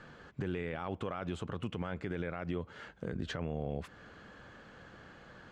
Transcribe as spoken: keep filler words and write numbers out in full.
delle autoradio soprattutto, ma anche delle radio eh, diciamo